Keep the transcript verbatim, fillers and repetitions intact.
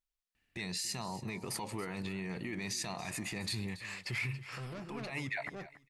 有点像那个 software engineer，又有点像 I C T engineer，就是都沾一点。